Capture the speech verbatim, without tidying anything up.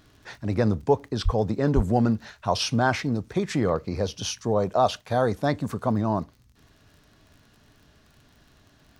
And again, the book is called The End of Woman, How Smashing the Patriarchy Has Destroyed Us. Carrie, thank you for coming on.